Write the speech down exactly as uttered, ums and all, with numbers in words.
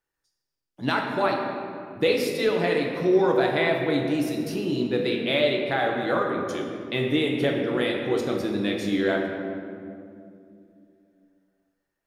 Not quite. They still had a core of a halfway decent team that they added Kyrie Irving to. And then Kevin Durant, of course, comes in the next year after